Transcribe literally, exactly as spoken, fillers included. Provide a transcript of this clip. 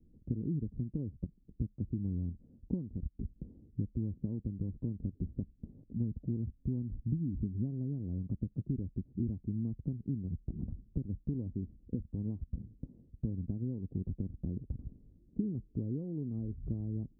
kello yhdeksäntoista Pekka Simojoen konsertti. Ja tuossa Open Doors-konsertissa voit kuulla tuon biisin Jalla Jalla, jonka Pekka kirjoitti Irakin matkan innoittamana. Tervetuloa siis Espoon Lahteen. Toinen päivä joulukuuta torstai-iltana. Siunattua joulun aikaa ja